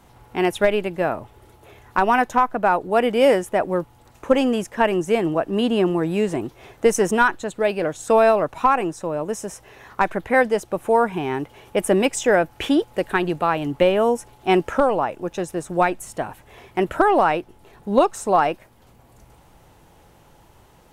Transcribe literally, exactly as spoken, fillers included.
and it's ready to go. I want to talk about what it is that we're putting these cuttings in, what medium we're using. This is not just regular soil or potting soil. This is, I prepared this beforehand. It's a mixture of peat, the kind you buy in bales, and perlite, which is this white stuff. And perlite looks like